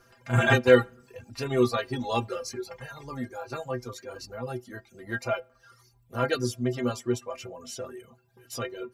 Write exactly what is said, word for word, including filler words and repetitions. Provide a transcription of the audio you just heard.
And there, Jimmy was like, he loved us. He was like, man, I love you guys. I don't like those guys, and I like your your type. Now I got this Mickey Mouse wristwatch I want to sell you. It's like a